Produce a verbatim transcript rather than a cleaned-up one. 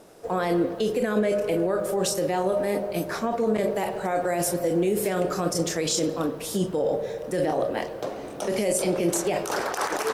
on economic and workforce development and complement that progress with a newfound concentration on people development. Because in, yeah.